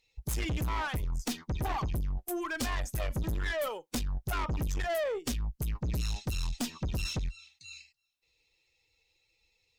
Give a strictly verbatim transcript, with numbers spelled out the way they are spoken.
T-Hines, what? All the man stand for real. Double J.